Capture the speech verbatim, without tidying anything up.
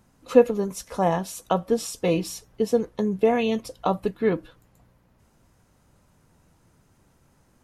Equivalence class of this space is an invariant of the group.